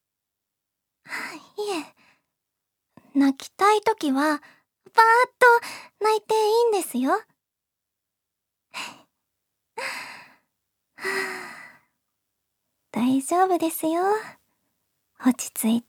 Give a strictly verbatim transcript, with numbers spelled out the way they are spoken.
いえ、泣きたいときはバーッと泣いていいんですよ。大丈夫ですよ。落ち着い